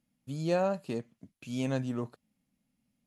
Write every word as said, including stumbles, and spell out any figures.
Via che è piena di locali